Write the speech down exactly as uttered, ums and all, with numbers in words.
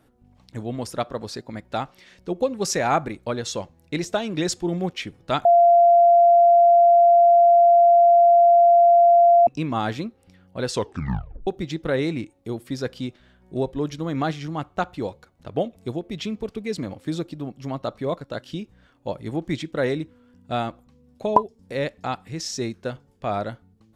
Eu vou mostrar para você como é que tá. Então, quando você abre, olha só, ele está em inglês por um motivo, tá? Imagem, olha só. Vou pedir para ele, eu fiz aqui o upload de uma imagem de uma tapioca, tá bom? Eu vou pedir em português mesmo. Fiz aqui do, de uma tapioca, tá aqui. Ó, eu vou pedir para ele uh, qual é a receita para